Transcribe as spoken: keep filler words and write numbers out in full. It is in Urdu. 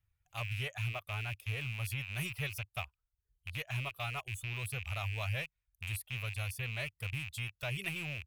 اب یہ احمقانہ کھیل مزید نہیں کھیل سکتا۔ یہ احمقانہ اصولوں سے بھرا ہوا ہے جس کی وجہ سے میں کبھی جیتتا ہی نہیں ہوں۔